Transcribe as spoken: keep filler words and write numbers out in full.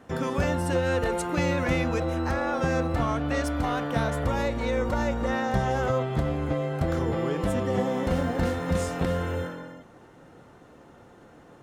Coincidence Query with Alan Park. This podcast right here, right now. Coincidence.